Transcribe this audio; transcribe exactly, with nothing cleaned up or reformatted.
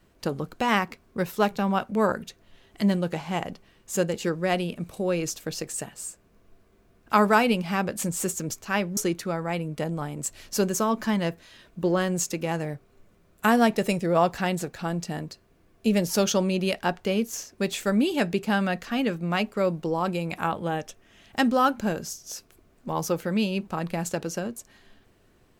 to look back, reflect on what worked, and then look ahead so that you're ready and poised for success. Our writing habits and systems tie closely to our writing deadlines, so this all kind of blends together. I like to think through all kinds of content, even social media updates, which for me have become a kind of micro-blogging outlet, and blog posts, also for me, podcast episodes.